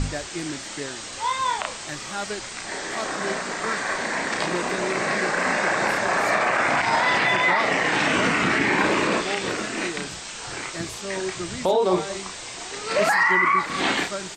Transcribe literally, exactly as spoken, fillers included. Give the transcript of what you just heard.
that image bearing and have it populate the earth, and that there will be a people for God, and so the reason Hold why this is going to be kind of fun